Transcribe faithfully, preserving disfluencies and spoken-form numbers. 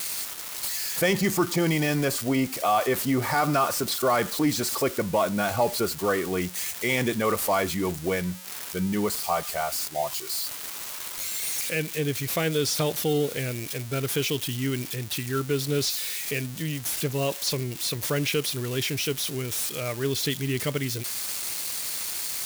Thank you for tuning in this week. Uh, if you have not subscribed, please just click the button. That helps us greatly, and it notifies you of when the newest podcast launches. And and if you find this helpful and, and beneficial to you and, and to your business, and you've developed some, some friendships and relationships with uh, real estate media companies and